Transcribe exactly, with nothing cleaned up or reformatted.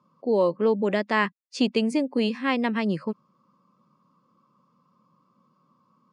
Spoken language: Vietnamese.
của Global Data, chỉ tính riêng quý hai năm hai nghìn không trăm hai mươi